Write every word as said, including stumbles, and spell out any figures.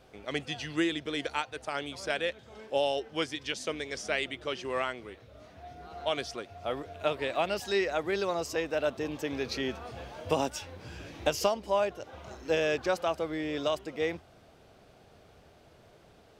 I mean, did you really believe it at the time you said it, or was it just something to say because you were angry? Honestly. I, okay, honestly, I really want to say that I didn't think they cheat. But at some point, uh, just after we lost the game,